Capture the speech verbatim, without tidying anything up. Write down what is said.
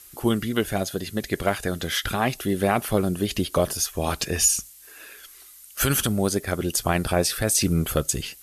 coolen Bibelvers für dich mitgebracht, der unterstreicht, wie wertvoll und wichtig Gottes Wort ist. fünfter Mose Kapitel zweiunddreißig, Vers siebenundvierzig.